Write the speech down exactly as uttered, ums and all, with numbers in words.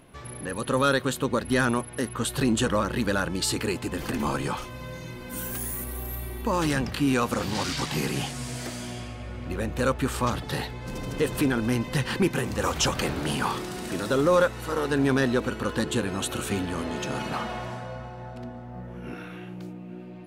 Devo trovare questo guardiano e costringerlo a rivelarmi i segreti del Grimorio. Poi anch'io avrò nuovi poteri. Diventerò più forte e finalmente mi prenderò ciò che è mio. Fino ad allora farò del mio meglio per proteggere nostro figlio ogni giorno.